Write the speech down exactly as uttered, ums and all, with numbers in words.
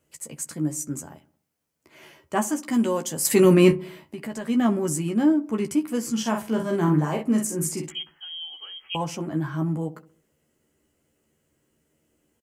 Rechtsextremisten sei. Das ist kein deutsches Phänomen, wie Katharina Mosene, Politikwissenschaftlerin am Leibniz-Institut für Forschung in Hamburg,